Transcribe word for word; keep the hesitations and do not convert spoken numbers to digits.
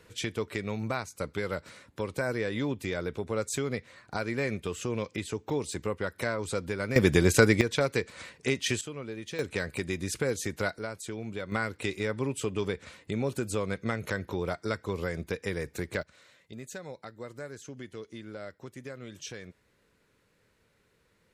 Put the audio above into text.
Ceto che non basta per portare aiuti alle popolazioni. A rilento sono i soccorsi proprio a causa della neve, delle strade ghiacciate, e ci sono le ricerche anche dei dispersi tra Lazio, Umbria, Marche e Abruzzo, dove in molte zone manca ancora la corrente elettrica. Iniziamo a guardare subito il quotidiano Il Centro.